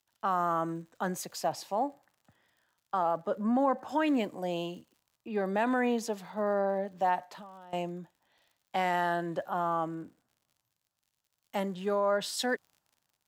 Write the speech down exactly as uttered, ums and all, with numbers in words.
um, unsuccessful, uh, but more poignantly, your memories of her that time, and um, and your certain